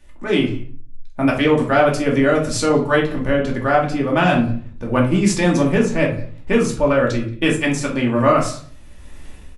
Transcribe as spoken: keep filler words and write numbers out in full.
We, and the field of gravity of the Earth is so great compared to the gravity of a man, that when he stands on his head, his polarity is instantly reversed.